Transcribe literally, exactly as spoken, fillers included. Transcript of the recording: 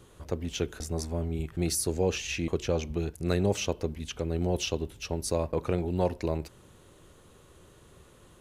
tabliczek z nazwami miejscowości, chociażby najnowsza tabliczka, najmłodsza, dotycząca okręgu Nordland.